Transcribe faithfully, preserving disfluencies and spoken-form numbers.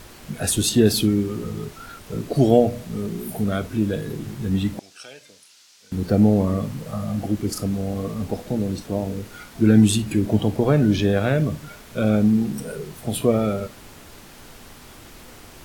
associé à ce euh, courant euh, qu'on a appelé la, la musique concrète, notamment un, un groupe extrêmement important dans l'histoire de la musique contemporaine, le G R M. Euh, François